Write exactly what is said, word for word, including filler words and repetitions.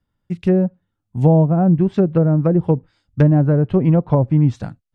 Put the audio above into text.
که واقعا دوست دارن ولی خب به نظر تو اینا کافی نیستن.